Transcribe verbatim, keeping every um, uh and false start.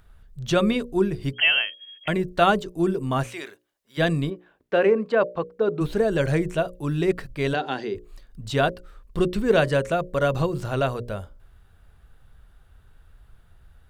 जमी उल हिक्क आणि ताज उल मासीर यांनी तरेनच्या फक्त दुसऱ्या लढाईचा उल्लेख केला आहे, ज्यात पृथ्वीराजाचा पराभव झाला होता.